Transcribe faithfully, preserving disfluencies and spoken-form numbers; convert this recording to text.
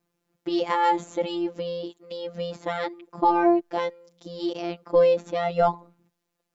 Biasri V Nivisan Khor Gan Ki and Koeh Sia Yong.